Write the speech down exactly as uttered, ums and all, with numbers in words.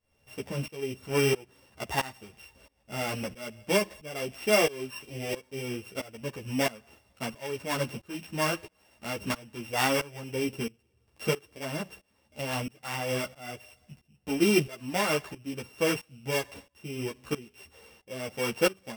sequentially through a passage. Um, the book that I chose is uh, the book of Mark. I've always wanted to preach Mark. Uh, it's my desire one day to church plant, and I uh, believe that Mark would be the first book to preach uh, for a church plant.